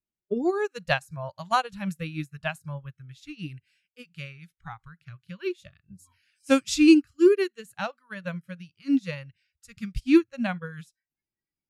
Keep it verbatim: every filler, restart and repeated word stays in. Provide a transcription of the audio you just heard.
or the decimal, a lot of times they use the decimal with the machine, it gave proper calculations. So she included this algorithm for the engine to compute the numbers